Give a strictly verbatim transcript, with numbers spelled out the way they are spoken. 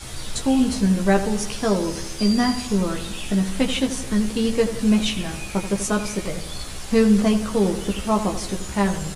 Taunton the rebels killed, in their fury, an officious and eager commissioner of the subsidy, whom they called the Provost of Peronne.